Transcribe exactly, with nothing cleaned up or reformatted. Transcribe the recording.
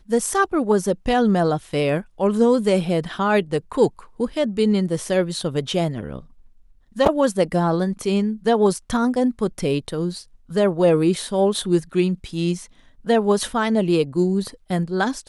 The supper was a pell-mell affair, although they had hired the cook, who had been in the service of a general. There was the galantine, there was tongue and potatoes, there were rissoles with green peas, there was finally a goose, and last